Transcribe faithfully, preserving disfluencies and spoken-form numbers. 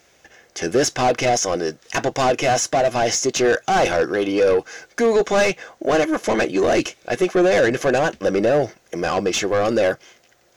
to this podcast on the Apple Podcast, Spotify, Stitcher, iHeartRadio, Google Play, whatever format you like. I think we're there, and if we're not, let me know, and I'll make sure we're on there.